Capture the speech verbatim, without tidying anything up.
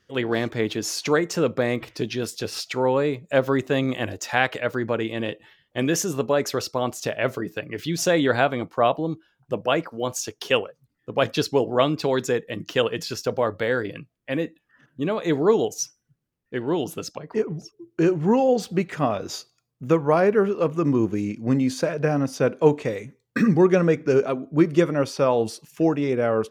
rampages straight to the bank to just destroy everything and attack everybody in it. And this is the bike's response to everything. If you say you're having a problem, the bike wants to kill it. The bike just will run towards it and kill it. It's just a barbarian. And it, you know, it rules. It rules, this bike rules. It, it rules because the writers of the movie, when you sat down and said, okay, we're going to make the, uh, we've given ourselves forty-eight hours